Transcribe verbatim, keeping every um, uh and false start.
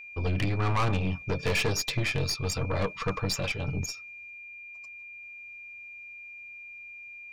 Ludi Romani, the Vicus Tuscus was a route for processions.